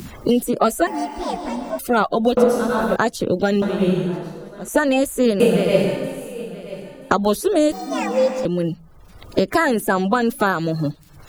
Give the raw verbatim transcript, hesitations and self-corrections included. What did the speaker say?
Nti Osane fra obotu achi ogwani Osane ese ne abosume emun e kan samban fa mo ho